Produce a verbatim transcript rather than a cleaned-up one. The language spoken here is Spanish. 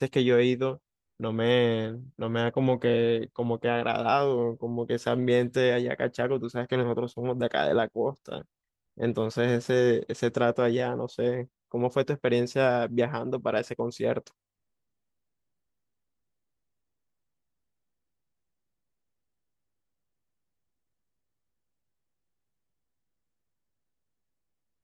que yo he ido no me, no me ha como que, como que agradado, como que ese ambiente allá cachaco, tú sabes que nosotros somos de acá de la costa, entonces ese, ese trato allá, no sé, ¿cómo fue tu experiencia viajando para ese concierto?